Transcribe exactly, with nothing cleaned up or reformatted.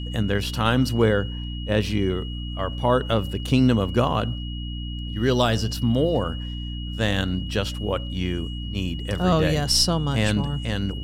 And there's times where, as you are part of the kingdom of God, you realize it's more than just what you need every oh, day. Oh, yes, so much and, more. And